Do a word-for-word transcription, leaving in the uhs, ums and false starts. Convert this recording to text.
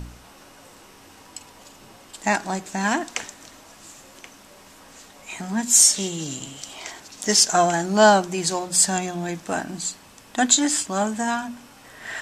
that like that. And let's see. This, oh, I love these old celluloid buttons. Don't you just love that?